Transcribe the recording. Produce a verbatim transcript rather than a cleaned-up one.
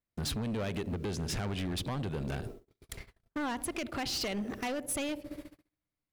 When do I get into business? How would you respond to them then? Oh, that's a good question. I would say if,